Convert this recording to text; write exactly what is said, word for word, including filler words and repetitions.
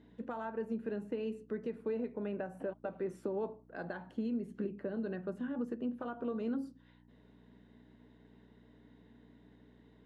de palavras em francês, porque foi a recomendação da pessoa daqui me explicando, né? Falou assim, ah, você tem que falar pelo menos